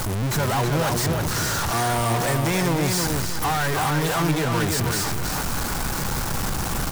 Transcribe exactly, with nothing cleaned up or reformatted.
because I want to. Um, and then it was, all right, I'm, I'm gonna get racist.